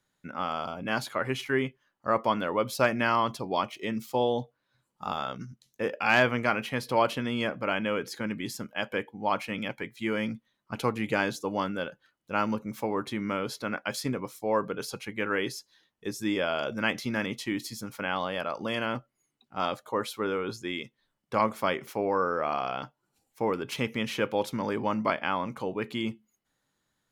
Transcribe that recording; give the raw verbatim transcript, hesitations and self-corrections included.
uh, NASCAR history are up on their website now to watch in full. Um, it, I haven't gotten a chance to watch any yet, but I know it's going to be some epic watching, epic viewing. I told you guys the one that, that I'm looking forward to most, and I've seen it before, but it's such a good race, is the uh, the nineteen ninety-two season finale at Atlanta. Uh, of course, where there was the dogfight for uh, for the championship, ultimately won by Alan Kulwicki.